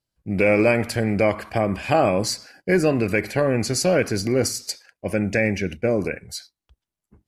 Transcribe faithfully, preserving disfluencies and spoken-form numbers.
The Langton Dock Pump House is on the Victorian Society's list of endangered buildings.